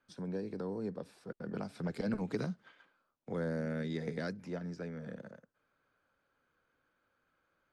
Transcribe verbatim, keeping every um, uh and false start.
الموسم الجاي كده هو يبقى في بيلعب في مكانه وكده، ويأدي يعني زي ما